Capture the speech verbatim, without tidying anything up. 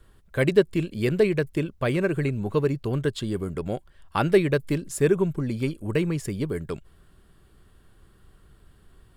கடிதத்தில் எந்த இடத்தில் பயனர்களின் முகவரி தோன்றச் செய்ய வேண்டுமோ அந்த இடத்தில் செருகும் புள்ளியை உடைமை செய்ய வேண்டும்.